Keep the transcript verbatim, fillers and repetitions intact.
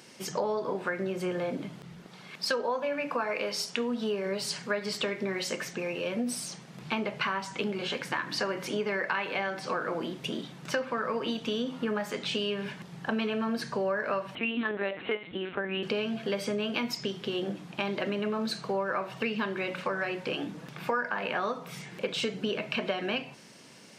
It's all over New Zealand. So all they require is two years registered nurse experience and a passed English exam. So it's either I E L T S or O E T. So for O E T, you must achieve a minimum score of three hundred fifty for reading, listening, and speaking, and a minimum score of three hundred for writing. For I E L T S, it should be academic.